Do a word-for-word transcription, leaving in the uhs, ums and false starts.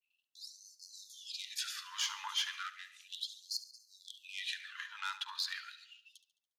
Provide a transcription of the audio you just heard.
یه تو فروش ماشین هم یکی نمیدونن توضیح بدن.